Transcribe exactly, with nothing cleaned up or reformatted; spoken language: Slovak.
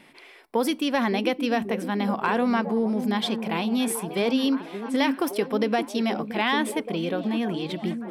pozitívach a negatívach tzv. Aromaboomu v našej krajine si verím, s ľahkosťou podebatíme o kráse prírodnej liečby.